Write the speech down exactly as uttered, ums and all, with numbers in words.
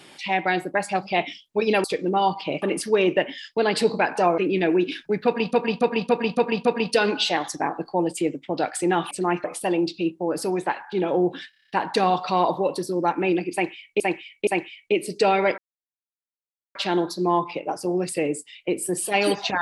hair brands, the breast healthcare, we, you know, strip the market. And it's weird that when I talk about Dara, you know, we we probably, probably, probably, probably, probably, probably don't shout about the quality of the products enough. And I think selling to people, it's always that, you know, all that dark art of what does all that mean? I keep saying, it's saying, it's saying, it's a direct channel to market. That's all this is. It's a sales channel.